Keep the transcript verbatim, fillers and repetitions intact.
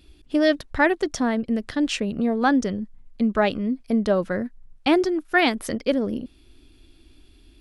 He lived part of the time in the country near London, in Brighton, in Dover, and in France and Italy.